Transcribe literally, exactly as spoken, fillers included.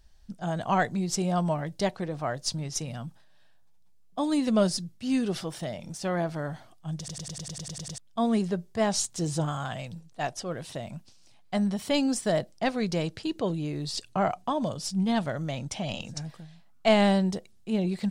an art museum or a decorative arts museum, only the most beautiful things are ever on display. Only the best design, that sort of thing. And the things that everyday people use are almost never maintained. Exactly. And, you know, you can